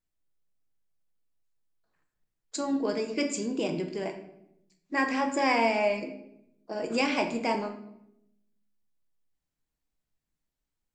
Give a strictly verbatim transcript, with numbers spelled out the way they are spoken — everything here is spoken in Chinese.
中国的一个景点，对不对？那它在呃沿海地带吗？